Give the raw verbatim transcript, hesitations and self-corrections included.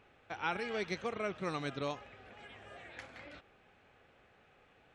Arriba y que corra el cronómetro.